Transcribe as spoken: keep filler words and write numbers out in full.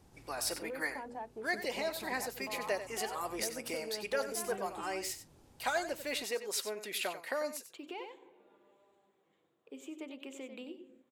Blast, it'll be great. Rick the hamster has a feature that isn't obvious in the games. He doesn't slip on ice. Kind the fish is able to swim through strong currents. ठीक है? इसी तरीके से D